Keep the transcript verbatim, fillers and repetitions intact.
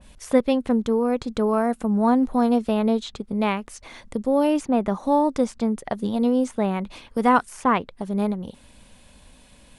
Slipping from door to door, from one point of vantage to the next, the boys made the whole distance of the enemy's land without sight of an enemy.